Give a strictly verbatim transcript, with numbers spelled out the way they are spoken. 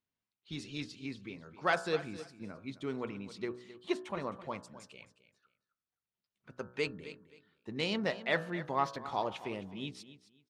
He's he's he's being aggressive. He's you know he's doing what he needs to do. He gets twenty-one points in this game. But the big name, the name that every Boston College fan needs